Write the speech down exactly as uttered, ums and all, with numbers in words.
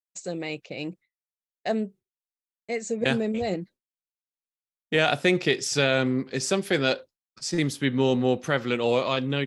they're making. Um, it's a win-win-win. Yeah. yeah, I think it's um, it's something that seems to be more and more prevalent, or I know